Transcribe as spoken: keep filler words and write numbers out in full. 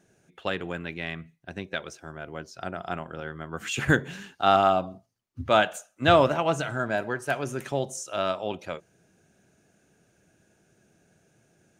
play to win the game. I think that was Herm Edwards. I don't I don't really remember for sure. Um, but no, that wasn't Herm Edwards. That was the Colts uh, old coach.